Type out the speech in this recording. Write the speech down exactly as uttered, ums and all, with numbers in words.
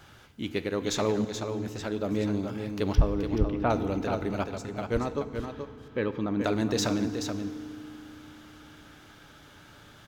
y que creo que es algo, que es algo necesario también, también que hemos adolecido quizás durante la primera fase del campeonato, pero fundamentalmente esa mente, esa mente.